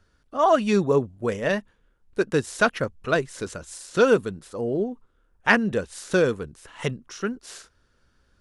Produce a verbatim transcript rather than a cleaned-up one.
Are you aware that there's such a place as a servants' hall, and a servants' entrance?"